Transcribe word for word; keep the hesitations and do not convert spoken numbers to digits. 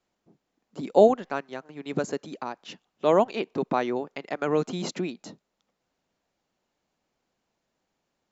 The Old Nanyang University Arch, Lorong eight Toa Payoh and Admiralty Street